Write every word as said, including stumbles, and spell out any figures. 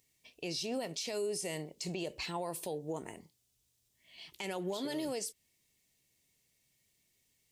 is you have chosen to be a powerful woman. And a woman True. who is